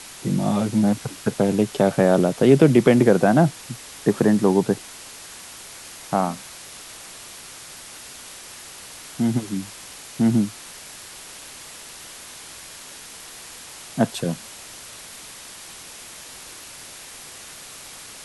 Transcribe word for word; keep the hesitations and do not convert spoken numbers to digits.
दिमाग में सबसे पहले क्या ख्याल आता है, ये तो डिपेंड करता है ना डिफरेंट लोगों पे। हाँ। हम्म हम्म हम्म हम्म, हम्म। अच्छा।